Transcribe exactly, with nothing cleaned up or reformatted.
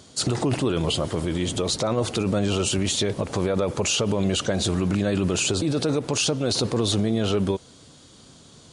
do kultury, można powiedzieć, do Stanów, który będzie rzeczywiście odpowiadał potrzebom mieszkańców Lublina i Lubelszczyzny. I do tego potrzebne jest to porozumienie, żeby